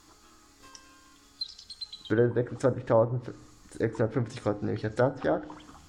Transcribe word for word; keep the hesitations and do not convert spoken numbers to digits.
Für sechsundzwanzigtausendsechshundertfünfzig Gold nehme ich jetzt das Jagd.